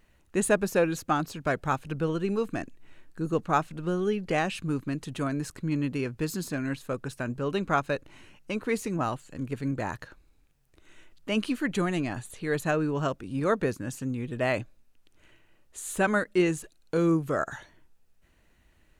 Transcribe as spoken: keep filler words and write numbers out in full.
This episode is sponsored by Profitability Movement. Google Profitability Movement to join this community of business owners focused on building profit, increasing wealth, and giving back. Thank you for joining us. Here is how we will help your business and you today. Summer is over.